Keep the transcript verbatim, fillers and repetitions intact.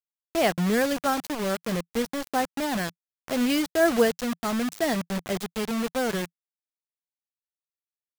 They have merely gone to work in a business-like manner and used their wits and common sense in educating the voters.